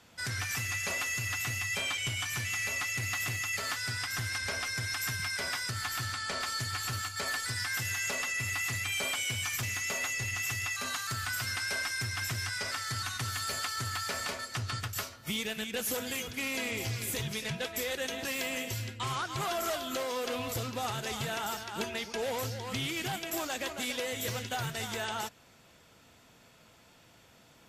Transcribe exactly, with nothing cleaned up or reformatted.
வீரன் என்ற சொல்லுக்கு செல்வின் என்ற பேரென்று ஆண்டோர் எல்லோரும் சொல்வாரையா. உன்னை போல் வீரன் உலகத்திலே எவன்தானையா?